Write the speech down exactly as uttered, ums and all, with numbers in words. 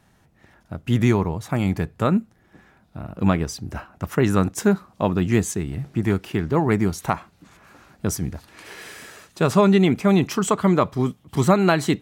비디오로 상영이 됐던 음악이었습니다. The President of the 유에스에이의 비디오 Kill the Radio Star 였습니다. 자, 서은지님, 태훈님 출석합니다. 부, 부산 날씨